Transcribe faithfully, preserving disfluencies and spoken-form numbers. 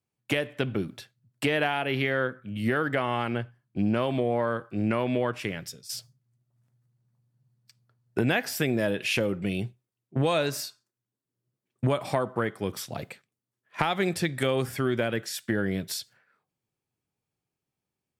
get the boot. Get out of here. You're gone. No more, no more chances. The next thing that it showed me was what heartbreak looks like. Having to go through that experience